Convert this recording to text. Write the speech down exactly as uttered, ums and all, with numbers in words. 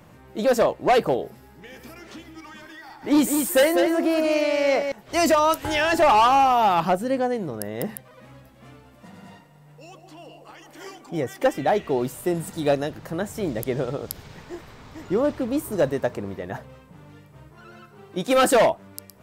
いきましょう。ライコー一戦突き、よいしょよいしょ。あー外れがねんのね。いやしかしライコー一戦突きがなんか悲しいんだけどようやくミスが出たけどみたいな。いきましょう。